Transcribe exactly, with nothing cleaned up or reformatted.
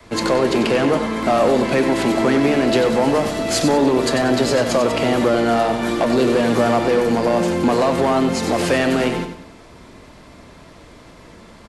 It's college in Canberra. Uh, all the people from Queanbeyan and Jerrabomberra, small little town just outside of Canberra, and uh, I've lived there and grown up there all my life. My loved ones, my family.